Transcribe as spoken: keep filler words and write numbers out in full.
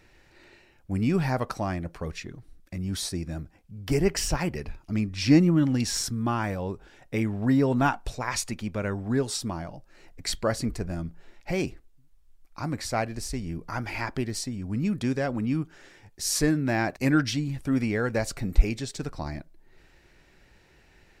When you have a client approach you and you see them, get excited. I mean, genuinely smile, a real, not plasticky, but a real smile, expressing to them, hey, I'm excited to see you. I'm happy to see you. When you do that, when you send that energy through the air, that's contagious to the client.